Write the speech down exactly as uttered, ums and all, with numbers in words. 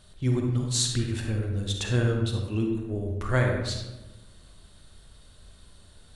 You would not speak of her in those terms of lukewarm praise.